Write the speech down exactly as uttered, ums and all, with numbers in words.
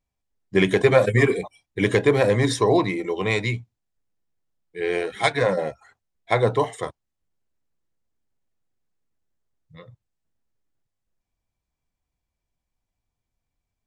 دي اللي كاتبها امير، اللي كاتبها امير سعودي الاغنيه دي. آه، حاجه حاجه تحفه.